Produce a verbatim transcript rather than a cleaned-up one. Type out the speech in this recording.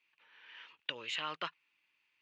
Toisaalta